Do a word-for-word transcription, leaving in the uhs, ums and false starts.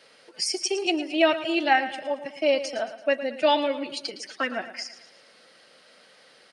Sitting in the V I P lounge of the theatre when the drama reached its climax.